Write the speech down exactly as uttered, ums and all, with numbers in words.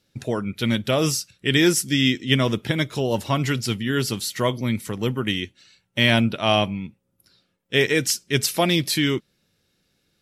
important, and it does, it is the, you know, the pinnacle of hundreds of years of struggling for liberty. And, um, it, it's, it's funny to,